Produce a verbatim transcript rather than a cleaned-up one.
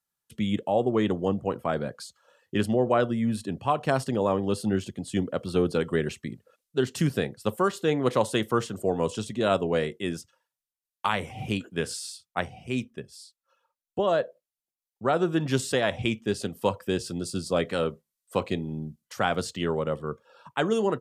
speed all the way to one point five x. It is more widely used in podcasting, allowing listeners to consume episodes at a greater speed. There's two things. The first thing, which I'll say first and foremost, just to get out of the way, is I hate this. I hate this. But rather than just say I hate this and fuck this and this is like a fucking travesty or whatever, I really want to